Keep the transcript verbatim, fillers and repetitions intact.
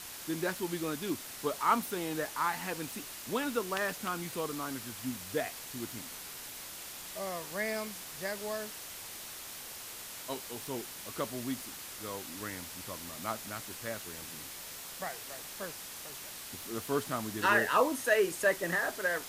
then that's what we're going to do. But I'm saying that I haven't seen. When is the last time you saw the Niners just do that to a team? Uh, Rams, Jaguars. Oh, oh, so a couple of weeks ago, Rams you're talking about, not not the past Rams game. Right, right. First, first game. The, the first time we did it. I, I would say second half of that